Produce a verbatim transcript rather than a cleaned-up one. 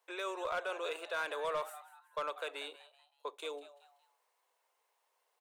lewru adandu e hitande wolof kono kadi ko kewu